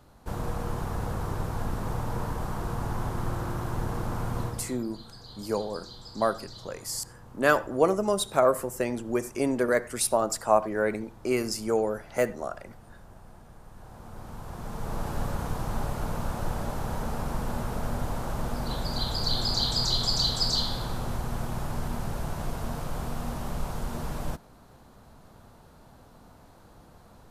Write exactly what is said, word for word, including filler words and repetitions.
to your marketplace. Now, one of the most powerful things within direct response copywriting is your headline.